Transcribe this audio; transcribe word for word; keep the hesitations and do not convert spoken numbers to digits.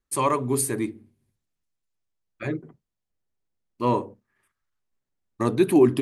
صورك الجثه دي. فاهم؟ اه. رديت وقلت